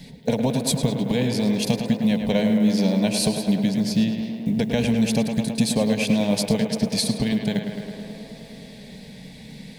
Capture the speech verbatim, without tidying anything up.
работят супер добре за нещата, които ние правим и за наши собствени бизнеси. Да кажем, нещата, които ти слагаш на сториката ти, супер интер...